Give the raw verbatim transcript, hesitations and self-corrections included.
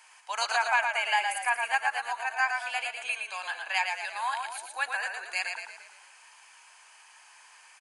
Por otra parte, la ex candidata demócrata Hillary Clinton reaccionó en su cuenta de Twitter